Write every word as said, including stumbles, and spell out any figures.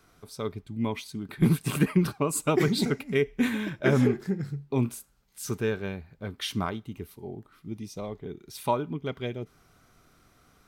Ich darf sagen, du machst zukünftig den was, aber ist okay. ähm, und zu dieser äh, geschmeidigen Frage würde ich sagen, es fällt mir, glaube ich, relativ